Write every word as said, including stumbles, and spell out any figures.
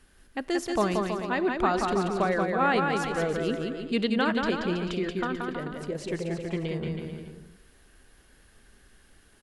At this, At this point, point, I would pause to inquire why, Miss Brody, you did not take me into your confidence yesterday afternoon.